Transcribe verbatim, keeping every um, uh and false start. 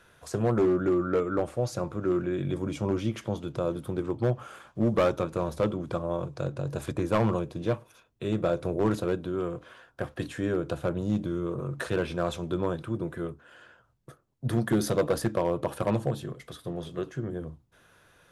Forcément, le, le, le- l'enfant, c'est un peu le- le- l'évolution logique, je pense, de ta, de ton développement, où bah, t'as, t'as un stade où t'as, un- t'as, t'as, t'as fait tes armes, j'ai envie de te dire, et bah, ton rôle, ça va être de euh, perpétuer euh, ta famille, de euh, créer la génération de demain et tout, donc, euh, donc euh, ça va passer par, par faire un enfant aussi, ouais. Je sais pas ce que t'en penses là-dessus, mais... euh,